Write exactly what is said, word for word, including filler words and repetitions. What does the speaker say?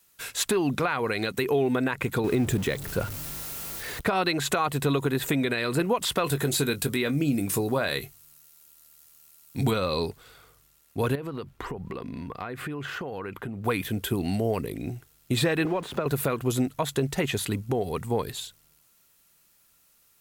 still glowering at the almanacical interjector. Carding started to look at his fingernails in what Spelter considered to be a meaningful way. "Well, whatever the problem, I feel sure it can wait until morning," he said in what Spelter felt was an ostentatiously bored voice.